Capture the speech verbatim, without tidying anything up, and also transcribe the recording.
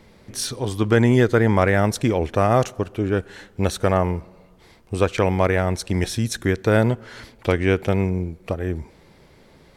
Ozdobený je tady mariánský oltář, protože dneska nám začal mariánský měsíc, květen, takže ten tady